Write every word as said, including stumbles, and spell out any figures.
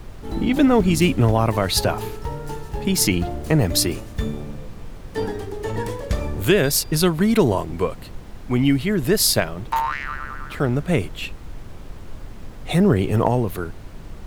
even though he's eaten a lot of our stuff. P C and M C. This is a read-along book. When you hear this sound, turn the page. Henry and Oliver